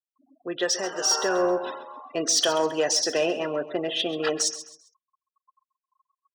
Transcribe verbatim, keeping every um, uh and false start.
We just had the stove installed yesterday, and we're finishing the installation.